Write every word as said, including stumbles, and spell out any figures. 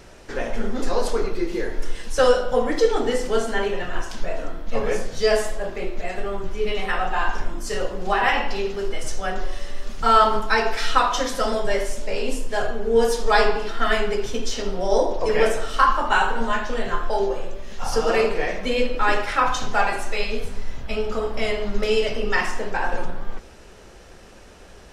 bedroom. Mm-hmm. Tell us what you did here. So original, this was not even a master bedroom. It okay. was just a big bedroom, didn't have a bathroom. So what I did with this one, um, I captured some of the space that was right behind the kitchen wall. Okay. It was half a bathroom actually and a hallway. So uh, what okay. I did, I captured that space and, and made a master bathroom.